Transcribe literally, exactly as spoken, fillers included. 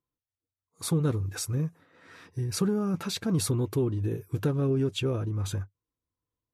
そうなるんですね。それは確かにその通りで疑う余地はありません。